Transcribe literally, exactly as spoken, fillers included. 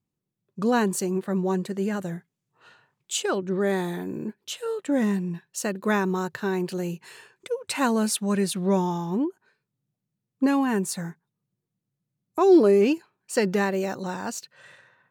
glancing from one to the other. "Children, children," said Grandma kindly, "do tell us what is wrong." No answer. "Only," said Daddy at last,